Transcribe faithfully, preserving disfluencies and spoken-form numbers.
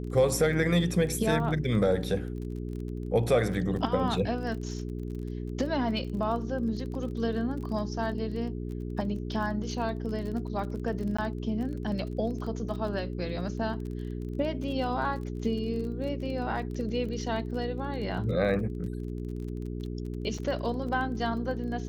Konserlerine gitmek isteyebilirdim ya, belki. O tarz bir grup Aa, bence. Evet. Değil mi? Hani bazı müzik gruplarının konserleri hani kendi şarkılarını kulaklıkla dinlerkenin hani on katı daha zevk veriyor. Mesela Radioactive, Radioactive diye bir şarkıları var ya. Aynen. İşte onu ben canlıda dinlesem